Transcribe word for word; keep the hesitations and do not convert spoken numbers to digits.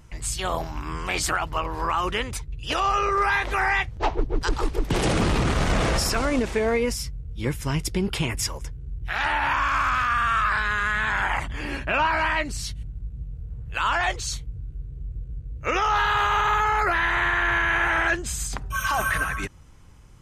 You miserable rodent! You'll regret! Uh-oh. Sorry, Nefarious. Your flight's been canceled. Ah! Lawrence! Lawrence? Lawrence! How can I be...